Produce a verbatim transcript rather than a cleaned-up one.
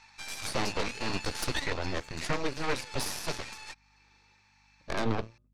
something in particular, making sure we're very specific and not